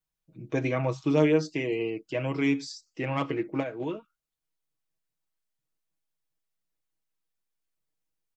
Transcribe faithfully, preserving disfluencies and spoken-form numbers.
Pues digamos, ¿tú sabías que Keanu Reeves tiene una película de Buda?